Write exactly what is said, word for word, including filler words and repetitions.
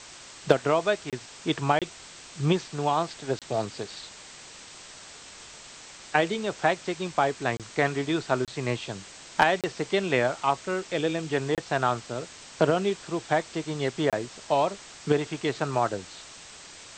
The drawback is it might miss nuanced responses. Adding a fact-checking pipeline can reduce hallucination. Add a second layer after L L M generates an answer, run it through fact-checking A P Is or verification models.